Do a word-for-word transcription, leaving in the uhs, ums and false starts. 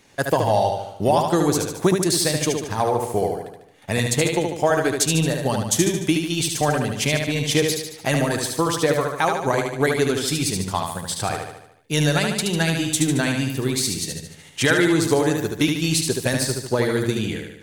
At the Hall, Walker was a quintessential power forward, an integral part of a team that won two Big East Tournament championships and won its first ever outright regular season conference title. In the nineteen ninety-two ninety-three season, Jerry was voted the Big East Defensive Player of the Year.